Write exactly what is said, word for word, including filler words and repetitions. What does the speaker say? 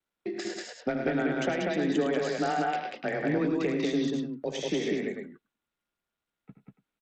And when I'm trying to enjoy a snack, I have no intention of sharing.